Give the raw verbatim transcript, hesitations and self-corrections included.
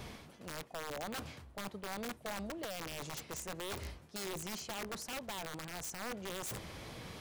né, com o homem, quanto do homem com a mulher, né? A gente precisa ver que existe algo saudável, uma relação de